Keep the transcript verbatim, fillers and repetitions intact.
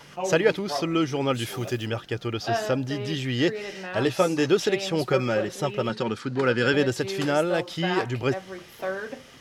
Salut à tous, le journal du foot et du mercato de ce samedi dix juillet. Les fans des deux sélections comme les simples amateurs de football avaient rêvé de cette finale qui, du Brésil...